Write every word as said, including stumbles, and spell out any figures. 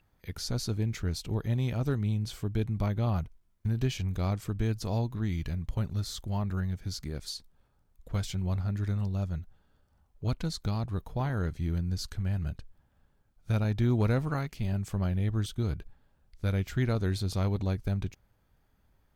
excessive interest, or any other means forbidden by God. In addition, God forbids all greed and pointless squandering of his gifts. Question one hundred eleven. What does God require of you in this commandment? That I do whatever I can for my neighbor's good, that I treat others as I would like them to treat.